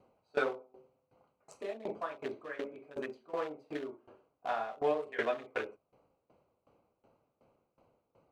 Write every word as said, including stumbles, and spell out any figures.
So standing plank is great because it's going to, uh, well, here, let me put it